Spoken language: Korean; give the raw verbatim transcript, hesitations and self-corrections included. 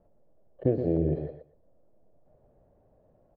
그지.